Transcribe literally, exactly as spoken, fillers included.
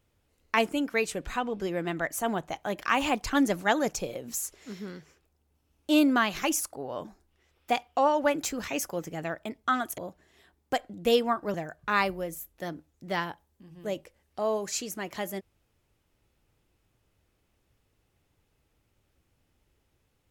I think Rach would probably remember it somewhat that, like, I had tons of relatives mm-hmm. in my high school that all went to high school together and aunts, but they weren't really there. I was the, the mm-hmm. like, oh, she's my cousin.